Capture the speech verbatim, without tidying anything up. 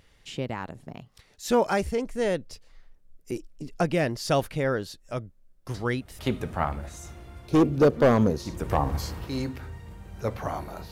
shit out of me. So I think that, again, self-care is a great... Keep the promise. Keep the promise. Keep the promise. Keep the promise.